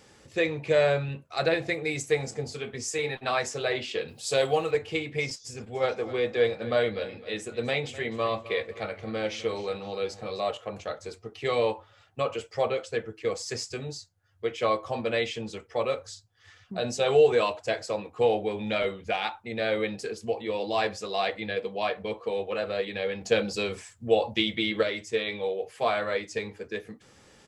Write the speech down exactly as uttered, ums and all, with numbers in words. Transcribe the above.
I think um, I don't think these things can sort of be seen in isolation. So one of the key pieces of work that we're doing at the moment is that the mainstream market, the kind of commercial and all those kind of large contractors, procure not just products, they procure systems, which are combinations of products. And so all the architects on the call will know that, you know, into what your lives are like, you know, the white book or whatever, you know, in terms of what D B rating or what fire rating for different